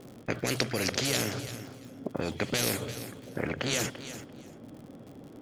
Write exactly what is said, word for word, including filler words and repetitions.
¿A cuánto por el Kia? ¿O qué pedo? El Kia.